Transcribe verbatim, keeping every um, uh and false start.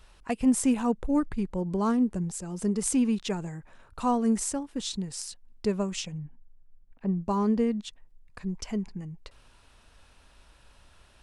I can see how poor people blind themselves and deceive each other, calling selfishness devotion, and bondage contentment.